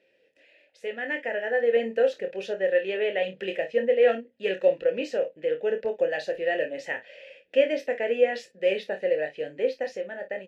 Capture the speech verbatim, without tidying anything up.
Semana cargada de eventos que puso de relieve la implicación de León y el compromiso del cuerpo con la sociedad leonesa. ¿Qué destacarías de esta celebración, de esta semana tan